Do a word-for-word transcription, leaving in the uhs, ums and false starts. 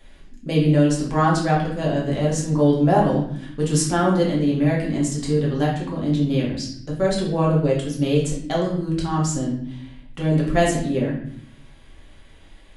Maybe notice the bronze replica of the Edison Gold Medal, which was founded in the American Institute of Electrical Engineers, the first award of which was made to Elihu Thomson during the present year.